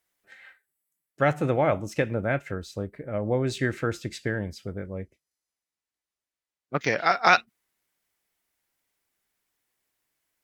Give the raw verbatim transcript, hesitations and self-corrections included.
Breath of the Wild. Let's get into that first. Like, uh, what was your first experience with it like? Okay, I, I